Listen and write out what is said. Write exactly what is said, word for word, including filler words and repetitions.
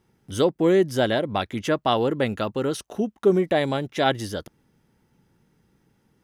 जो पळयत जाल्यार बाकीच्या पावर बँकापरस खूब कमी टायमान चार्ज जाता.